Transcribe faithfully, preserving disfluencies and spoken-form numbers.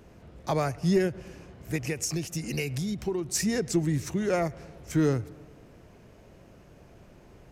Aber hier wird jetzt nicht die Energie produziert, so wie früher für